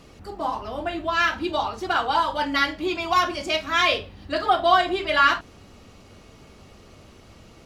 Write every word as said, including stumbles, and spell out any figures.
ก็บอกแล้วว่าไม่ว่างพี่บอกแล้วใช่ป่ะว่าวันนั้นพี่ไม่ว่างพี่จะเช็คให้แล้วก็มาโบยพี่ไปรับ